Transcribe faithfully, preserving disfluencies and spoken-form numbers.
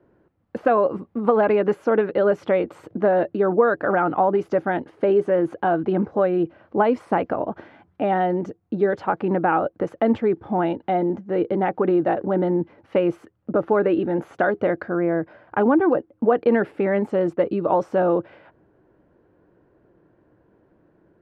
So, Valeria, this sort of illustrates the your work around all these different phases of the employee life cycle. And you're talking about this entry point and the inequity that women face before they even start their career. I wonder what, what interferences that you've also